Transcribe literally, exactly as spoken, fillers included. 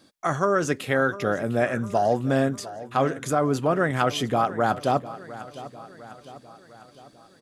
her as a character and the involvement, how, because I was wondering how she got wrapped up.